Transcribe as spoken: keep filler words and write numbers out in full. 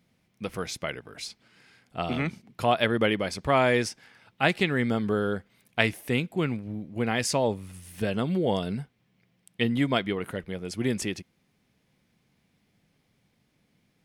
the first Spider-Verse. Um, mm-hmm. Caught everybody by surprise. I can remember, I think when when I saw Venom one, and you might be able to correct me on this, we didn't see it together.